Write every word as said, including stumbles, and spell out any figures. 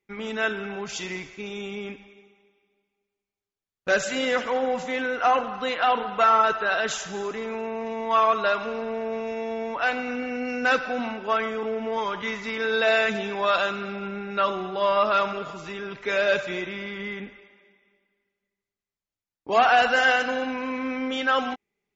من المشركين فسيحوا في الأرض أربعة أشهر واعلموا أنكم غير معجز الله وأن الله مخزي الكافرين وأذان من الله